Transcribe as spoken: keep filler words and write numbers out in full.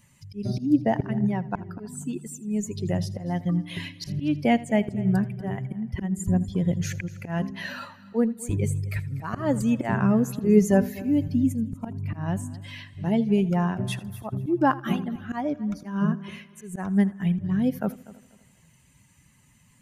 Die liebe Anja Backus, sie ist Musicaldarstellerin, spielt derzeit die Magda in Tanz der Vampire in Stuttgart und sie ist quasi der Auslöser für diesen Podcast, weil wir ja schon vor über einem halben Jahr zusammen ein Live auf